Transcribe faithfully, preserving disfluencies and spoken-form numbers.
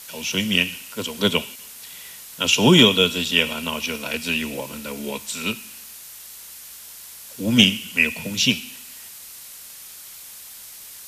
搞睡眠，各种各种。那所有的这些烦恼就来自于我们的我执、无明，没有空性。